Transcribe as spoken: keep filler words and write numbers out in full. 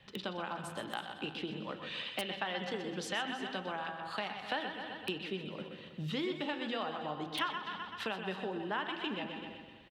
utav våra anställda är kvinnor. Eller färre än tio procent utav våra chefer är kvinnor. Vi behöver göra vad vi kan för att behålla den kvinnliga